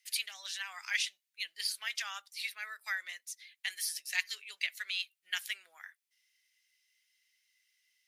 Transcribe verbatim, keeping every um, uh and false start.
fifteen dollars an hour. I should, you know, this is my job, here's my requirements, and this is exactly what you'll get from me, nothing more.